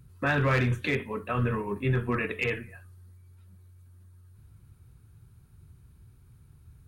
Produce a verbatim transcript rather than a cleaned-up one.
Man riding skateboard down the road in a wooded area.